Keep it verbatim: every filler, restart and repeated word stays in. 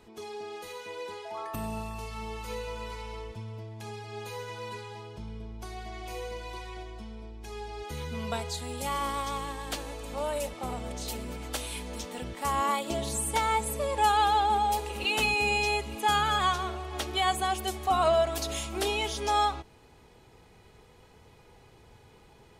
Бачу я твої очі, ти торкаєшся зірок, і там я завжди поруч ніжно.